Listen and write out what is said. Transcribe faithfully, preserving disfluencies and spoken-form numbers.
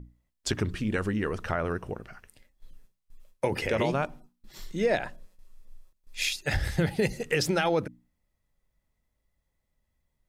to compete every year with Kyler at quarterback. Okay. Got all that? Yeah. Isn't that what